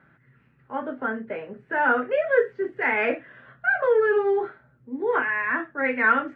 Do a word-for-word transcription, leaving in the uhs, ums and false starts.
all the fun things. So needless to say, I'm a little blah right now. I'm